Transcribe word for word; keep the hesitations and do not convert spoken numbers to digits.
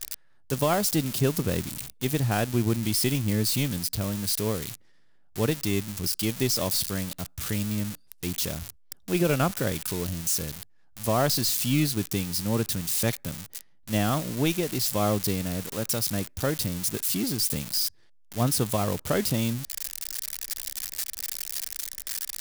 The virus didn't kill the baby. If it had, we wouldn't be sitting here as humans telling the story. What it did was give this offspring a premium feature. We got an upgrade, Cooler Hands said. Viruses fuse with things in order to infect them. Now, we get this viral D N A that lets us make proteins that fuses things. Once a viral protein